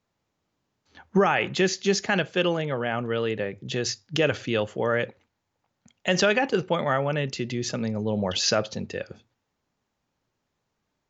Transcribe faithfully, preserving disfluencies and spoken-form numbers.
Right. Just just kind of fiddling around really to just get a feel for it. And so I got to the point where I wanted to do something a little more substantive.